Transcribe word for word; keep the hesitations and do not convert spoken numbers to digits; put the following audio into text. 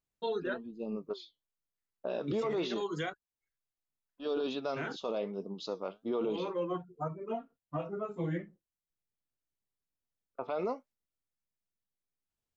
olacak? Bilim canlıdır. Ee, İçeriği ne biyoloji. olacak? Biyolojiden He? sorayım dedim bu sefer. Biyoloji. Olur olur. Hazırla. Hazırla sorayım. Efendim?